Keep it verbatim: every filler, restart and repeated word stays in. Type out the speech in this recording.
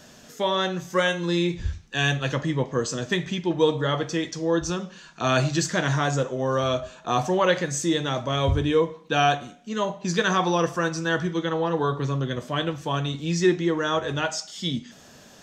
fun, friendly, and like a people person. I think people will gravitate towards him. Uh, he just kind of has that aura, uh, from what I can see in that bio video, that, you know, he's going to have a lot of friends in there. People are going to want to work with him. They're going to find him funny, easy to be around, and that's key.